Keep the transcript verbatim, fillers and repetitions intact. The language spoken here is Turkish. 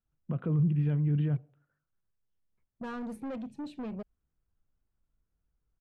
Bakalım, gideceğim, göreceğim. Daha öncesinde gitmiş miydin?